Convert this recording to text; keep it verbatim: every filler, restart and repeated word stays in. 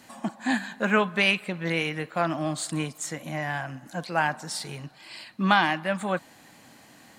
Robekebrede kan ons niet uh, het laten zien. Maar dan wordt